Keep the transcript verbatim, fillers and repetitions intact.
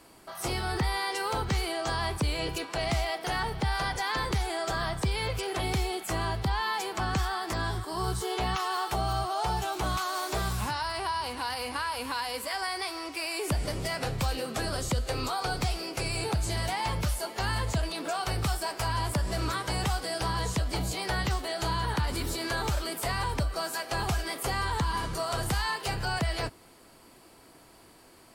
Зелененький, за тебе полюбила, що ти молоденький. Очерет висока, чорні брови козака. За те мати родила, щоб дівчина любила. А дівчина горлиця, до козака горнеться. А козак як орел.